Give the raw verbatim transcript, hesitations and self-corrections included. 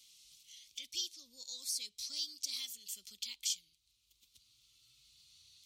The people were also praying to heaven for protection.